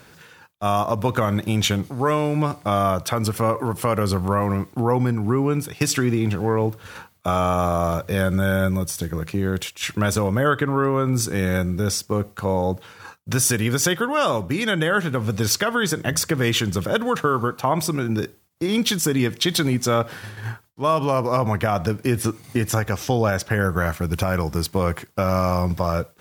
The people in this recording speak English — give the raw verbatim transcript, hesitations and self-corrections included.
Uh, a book on ancient Rome, uh, tons of fo- photos of Rome, Roman ruins, history of the ancient world. Uh, and then let's take a look here. Mesoamerican ruins, and this book called The City of the Sacred Well, being a narrative of the discoveries and excavations of Edward Herbert Thompson in the ancient city of Chichen Itza. Blah, blah, blah. Oh, my God. The, it's it's like a full ass paragraph for the title of this book. Um, but